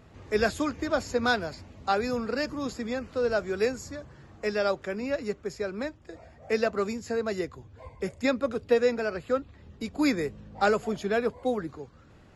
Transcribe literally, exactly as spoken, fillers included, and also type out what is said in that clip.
En las últimas semanas ha habido un recrudecimiento de la violencia en la Araucanía y especialmente en la provincia de Malleco. Es tiempo que usted venga a la región y cuide a los funcionarios públicos.